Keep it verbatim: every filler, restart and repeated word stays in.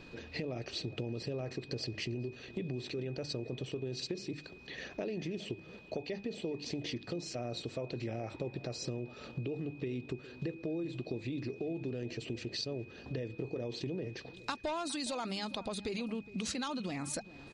Relate os sintomas, relate o que está sentindo e busque orientação quanto à sua doença específica. Além disso, qualquer pessoa que sentir cansaço, falta de ar, palpitação, dor no peito, depois do Covid ou durante a sua infecção, deve procurar auxílio médico. Após o isolamento, após o período do final da doença,